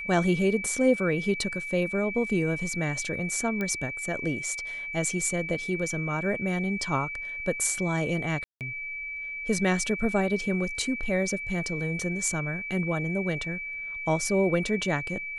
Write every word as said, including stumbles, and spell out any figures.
While he hated slavery, he took a favorable view of his master in some respects at least, as he said that he was a moderate man in talk, but sly in action. His master provided him with two pairs of pantaloons in the summer and one in the winter, also a winter jacket,